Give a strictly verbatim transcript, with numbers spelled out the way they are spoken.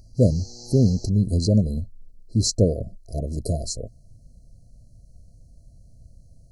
Then, fearing to meet his enemy, he stole out of the castle.